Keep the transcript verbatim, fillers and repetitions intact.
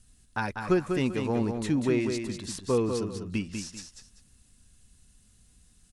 I could think of only two ways to dispose of the beast.